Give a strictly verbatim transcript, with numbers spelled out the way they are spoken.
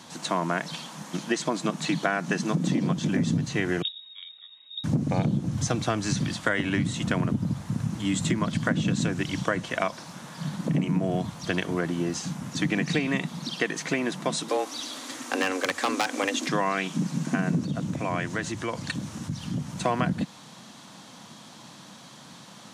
the tarmac. This one's not too bad, there's not too much loose material, but sometimes if it's very loose you don't want to use too much pressure so that you break it up any more than it already is. So we're going to clean it, get it as clean as possible, and then I'm going to come back when it's dry and apply Resi-Block tarmac.